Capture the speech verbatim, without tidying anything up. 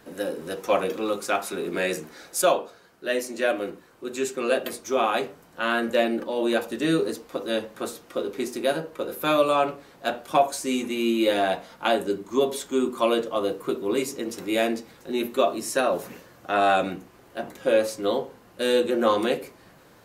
the, the product. It looks absolutely amazing. So, ladies and gentlemen, we're just going to let this dry, and then all we have to do is put the put, put the piece together, put the ferrule on, epoxy the uh, either the grub screw collet or the quick release into the end, and you've got yourself um, a personal, ergonomic,